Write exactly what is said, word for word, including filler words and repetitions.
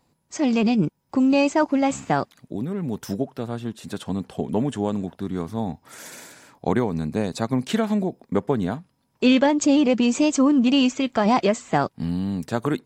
설레는 국내에서 골랐어. 오늘 뭐 두 곡 다 사실 진짜 저는 더, 너무 좋아하는 곡들이어서 어려웠는데, 자 그럼 키라 선곡 몇 번이야? 일 번 제이레빗의 좋은 일이 있을 거야 였어. 음, 자 그럼